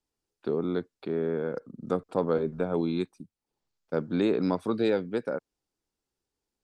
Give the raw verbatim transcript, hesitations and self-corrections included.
تقول لك آه، ده طبعي، ده هويتي. طب ليه المفروض هي في بيت